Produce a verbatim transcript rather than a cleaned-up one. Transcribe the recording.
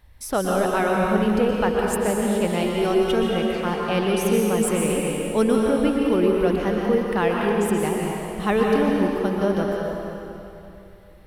চনৰ আৰম্ভণিতে পাকিস্তানী সেনাই নিয়ন্ত্ৰণ ৰেখা এল অ' চিৰ মাজেৰে অনুপ্ৰৱেশ কৰি প্ৰধানকৈ কাৰ্গিল জিলাত ভাৰতীয় ভূখণ্ড দখল